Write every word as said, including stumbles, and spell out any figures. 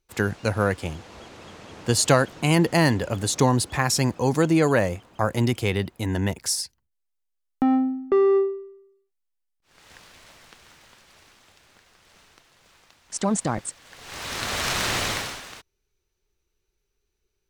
after the hurricane. The start and end of the storms passing over the array are indicated in the mix. Storm starts.